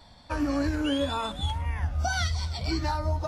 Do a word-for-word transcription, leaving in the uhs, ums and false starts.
Hallelujah.